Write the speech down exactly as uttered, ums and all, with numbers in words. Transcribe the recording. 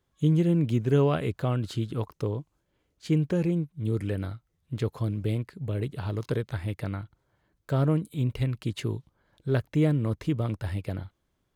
ᱤᱧᱨᱮᱱ ᱜᱤᱫᱽᱨᱟᱹᱣᱟᱜ ᱮᱠᱟᱣᱩᱱᱴ ᱡᱷᱤᱡ ᱚᱠᱛᱚ ᱪᱤᱱᱛᱟᱹ ᱨᱮᱧ ᱧᱩᱨ ᱞᱮᱱᱟ ᱡᱚᱠᱷᱚᱱ ᱵᱮᱝᱠ ᱵᱟᱹᱲᱤᱡ ᱦᱟᱞᱚᱛ ᱨᱮ ᱛᱟᱦᱮᱸ ᱠᱟᱱᱟ ᱠᱟᱨᱚᱱ ᱤᱧ ᱴᱷᱮᱱ ᱠᱤᱪᱷᱩ ᱞᱟᱹᱠᱛᱤᱭᱟᱱ ᱱᱚᱛᱷᱤ ᱵᱟᱝ ᱛᱟᱦᱮᱸ ᱠᱟᱱᱟ ᱾